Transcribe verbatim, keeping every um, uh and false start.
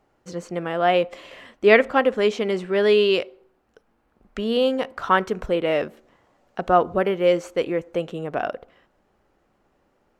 business and in my life. The art of contemplation is really being contemplative about what it is that you're thinking about.